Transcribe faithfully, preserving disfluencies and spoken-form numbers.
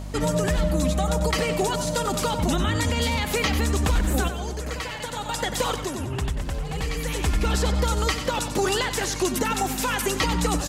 Todo mundo louco, estão no cubico, outros estão no copo. Mamãe na galera, filha vem do corpo. Saúde precada, vou bater torto. Eles dizem que hoje eu tô no topo. Letras que o damo faz enquanto